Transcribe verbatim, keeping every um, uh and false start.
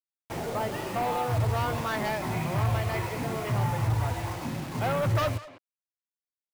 Like color around my head, around my neck isn't really helping that much. I don't know.